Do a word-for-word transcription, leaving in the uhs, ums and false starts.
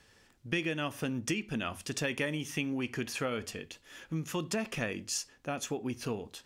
Big enough and deep enough to take anything we could throw at it. And for decades, that's what we thought.